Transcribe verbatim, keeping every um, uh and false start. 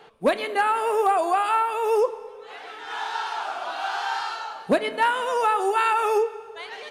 When you know, oh, oh. When you know, oh, oh.